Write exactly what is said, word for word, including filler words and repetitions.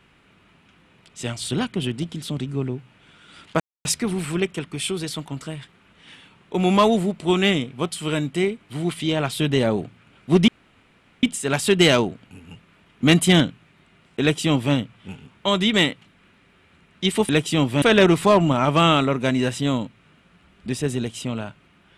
C'est en cela que je dis qu'ils sont rigolos. Parce que vous voulez quelque chose et son contraire. Au moment où vous prenez votre souveraineté, vous vous fiez à la C E D E A O. Vous dites, c'est la C E D E A O. Maintien, élection vingt. On dit, mais il faut faire l'élection vingt. Faire les réformes avant l'organisation de ces élections-là.